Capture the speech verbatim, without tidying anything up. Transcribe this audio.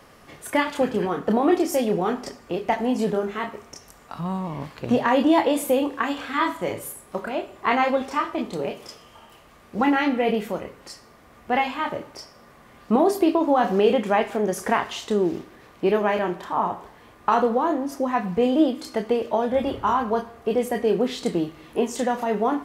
Scratch what you want. The moment you say you want it, that means you don't have it. Oh, okay. The idea is saying, I have this, okay? And I will tap into it when I'm ready for it. But I have it. Most people who have made it right from the scratch to, you know, right on top are the ones who have believed that they already are what it is that they wish to be, instead of I want